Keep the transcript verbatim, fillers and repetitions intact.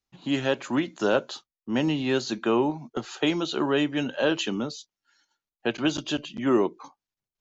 He had read that, many years ago, a famous Arabian alchemist had visited Europe.